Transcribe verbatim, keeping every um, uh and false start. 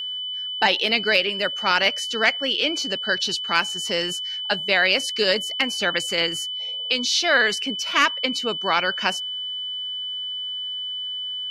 by integrating their products directly into the purchase processes of various goods and services. Insurers can tap into a broader customer